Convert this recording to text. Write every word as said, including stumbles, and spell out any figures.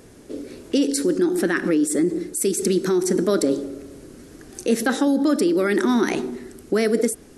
It would not, for that reason, cease to be part of the body. If the whole body were an eye, where would the